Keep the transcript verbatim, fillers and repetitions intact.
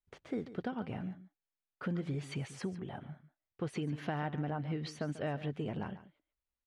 tid på dagen kunde vi se solen på sin färd mellan husens övre delar.